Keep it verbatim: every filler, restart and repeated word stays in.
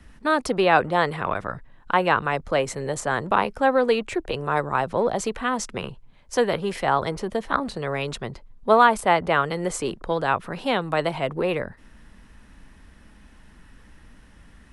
Not to be outdone, however, I got my place in the sun by cleverly tripping my rival as he passed me, so that he fell into the fountain arrangement, while I sat down in the seat pulled out for him by the head waiter.